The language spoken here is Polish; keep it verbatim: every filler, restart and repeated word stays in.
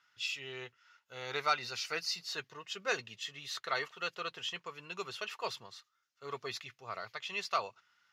rywali ze Szwecji, Cypru czy Belgii, czyli z krajów, które teoretycznie powinny go wysłać w kosmos w europejskich pucharach. Tak się nie stało.